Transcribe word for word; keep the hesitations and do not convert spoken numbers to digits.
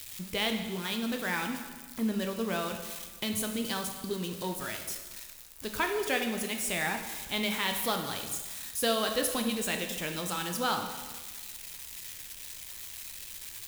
dead, lying on the ground in the middle of the road, and something else looming over it. The car he was driving was an Xterra, and it had floodlights. So at this point, he decided to turn those on as well.